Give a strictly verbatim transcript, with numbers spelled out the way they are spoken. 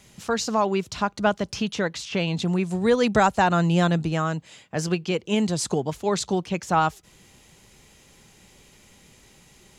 First of all, we've talked about the teacher exchange, and we've really brought that on Neon and Beyond as we get into school, before school kicks off.